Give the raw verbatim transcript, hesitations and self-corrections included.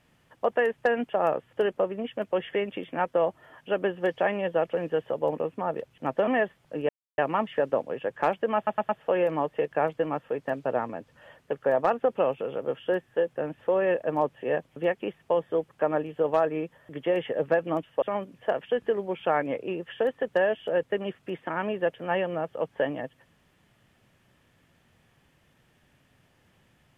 Bo to jest ten czas, który powinniśmy poświęcić na to, żeby zwyczajnie zacząć ze sobą rozmawiać. Natomiast ja, ja mam świadomość, że każdy ma swoje emocje, każdy ma swój temperament. Tylko ja bardzo proszę, żeby wszyscy te swoje emocje w jakiś sposób kanalizowali gdzieś wewnątrz. Są wszyscy Lubuszanie i wszyscy też tymi wpisami zaczynają nas oceniać.